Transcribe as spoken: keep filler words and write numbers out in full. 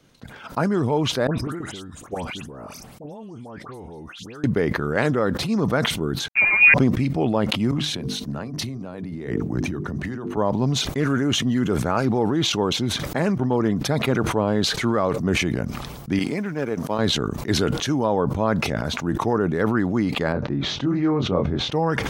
I'm your host and producer, Foster Brown, along with my co-host, Larry Baker, and our team of experts helping people like you since nineteen ninety-eight with your computer problems, introducing you to valuable resources, and promoting tech enterprise throughout Michigan. The Internet Advisor is a two-hour podcast recorded every week at the studios of historic